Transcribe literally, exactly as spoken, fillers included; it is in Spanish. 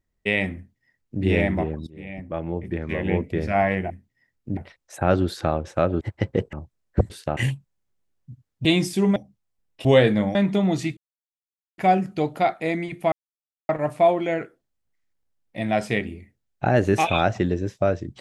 Bien, Bien, bien, bien, vamos bien. bien. Vamos bien, vamos Excelente, bien. esa era. Estaba asustado, estaba asustado. asustado. ¿Qué instrumento? Bueno, ¿qué instrumento musical toca Amy Farrah Fowler en la serie? Ah, ese es A, fácil, ese es fácil.